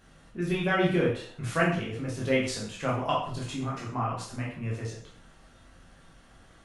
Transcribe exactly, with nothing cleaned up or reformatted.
It has been very good and friendly of Mister Davison to travel upwards of two hundred miles to make me a visit.